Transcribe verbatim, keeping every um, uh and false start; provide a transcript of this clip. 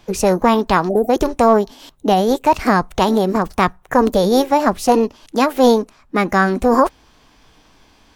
thực sự quan trọng đối với chúng tôi để kết hợp trải nghiệm học tập không chỉ với học sinh, giáo viên mà còn thu hút